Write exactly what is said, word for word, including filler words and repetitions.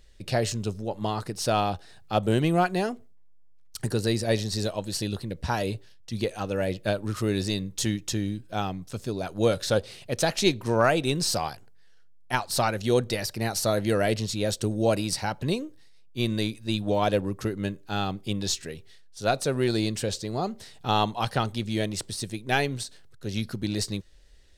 indications of what markets are are booming right now, because these agencies are obviously looking to pay to get other uh, recruiters in to to um, fulfill that work. So it's actually a great insight outside of your desk and outside of your agency as to what is happening in the the wider recruitment um, industry. So that's a really interesting one. Um, I can't give you any specific names because you could be listening